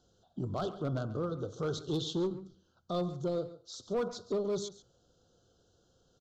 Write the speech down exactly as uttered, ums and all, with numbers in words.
You might remember the first issue of the Sports Illustrated